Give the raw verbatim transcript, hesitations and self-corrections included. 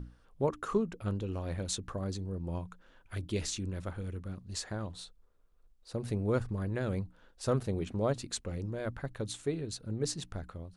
What could underlie her surprising remark, "I guess you never heard about this house"? Something worth my knowing, something which might explain Mayor Packard's fears and Missus Packard.